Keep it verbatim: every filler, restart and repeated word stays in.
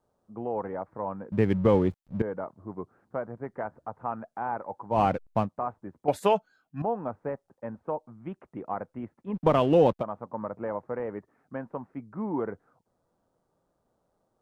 Gloria från David Bowies döda huvud. För att jag tycker att, att han är och var fantastisk på så många sätt, en så viktig artist. Inte bara låtarna som kommer att leva för evigt, men som figur.